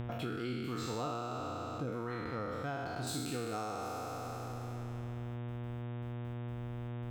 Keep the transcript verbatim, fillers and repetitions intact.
After eight verse eleven, the rank of pasuk yoda.